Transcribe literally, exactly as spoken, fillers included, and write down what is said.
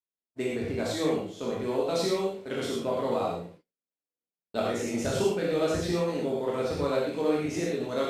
de investigación sometido a votación, resultó aprobado. La presidencia suspendió la sesión en concordancia con el artículo veintisiete, número